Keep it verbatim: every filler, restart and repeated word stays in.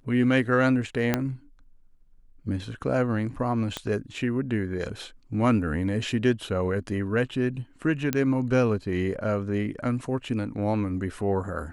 Will you make her understand?" Missus Clavering promised that she would do this, wondering as she did so at the wretched, frigid immobility of the unfortunate woman before her.